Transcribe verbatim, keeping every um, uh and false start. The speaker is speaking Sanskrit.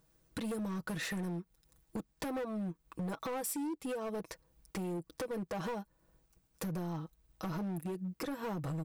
प्रियमाकर्षणम् उत्तमं न आसीत् यावत् ते उक्तवन्तः तदा अहं व्यग्रः अभवम्।